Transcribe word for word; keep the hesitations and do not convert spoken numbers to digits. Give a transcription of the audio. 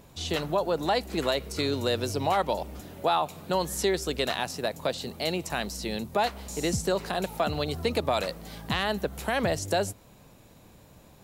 What would life be like to live as a marble? Well, no one's seriously going to ask you that question anytime soon, but it is still kind of fun when you think about it. And the premise does